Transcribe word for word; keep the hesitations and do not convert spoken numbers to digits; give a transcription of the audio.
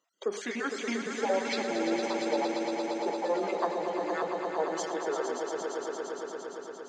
Tá fíor fíor fáil sin go